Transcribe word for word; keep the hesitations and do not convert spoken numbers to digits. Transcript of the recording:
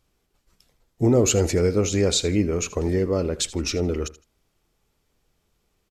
Una ausencia de dos días seguidos conlleva la expulsión de los